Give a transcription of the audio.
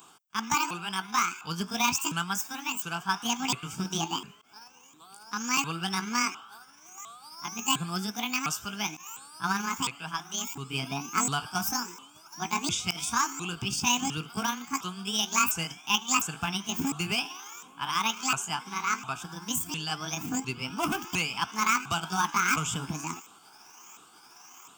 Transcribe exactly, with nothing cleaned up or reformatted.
আব্বারে বলবেন আব্বা ওযু করে আসছেন নামাজ পড়বেন সূরা ফাতিহা পড়ে একটু ফু দিয়ে দেন। আম্মা বলবেন আম্মা আপনি তো এখন ওযু করে নামাজ পড়বেন আমার মাথায় একটু হাত দিয়ে ফু দিয়ে দেন। আল্লাহর কসম গোটা বিশ্বের সবগুলো পীর সাহেব হুজুর কোরআন খতম দিয়ে গ্লাসের এক গ্লাসের পানিতে ফু দিবে আর আরেক গ্লাসে আপনার আব্বা শুধু বিসমিল্লাহ বলে ফু দিবে, মুহূর্তে আপনার আব্বার দোয়াটা আরশে উঠে যাবে।